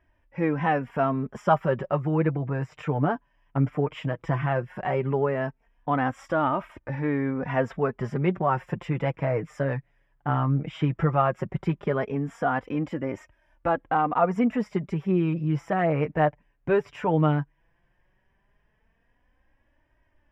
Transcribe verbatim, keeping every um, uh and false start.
who have um, suffered avoidable birth trauma. I'm fortunate to have a lawyer on our staff who has worked as a midwife for two decades, so um, she provides a particular insight into this. But um, I was interested to hear you say that birth trauma